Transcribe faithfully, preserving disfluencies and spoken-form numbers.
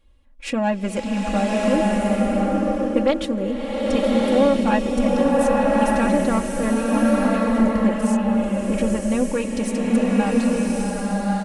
Shall I visit him privately? Eventually, taking four or five attendants, he started off early one morning for the place, which was at no great distance in the mountains.